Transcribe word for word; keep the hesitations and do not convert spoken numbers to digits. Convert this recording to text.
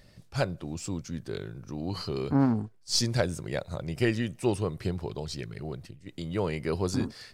判读数据的人如何，嗯，心态是怎么样哈？你可以去做出很偏颇的东西也没问题，去引用一个，或是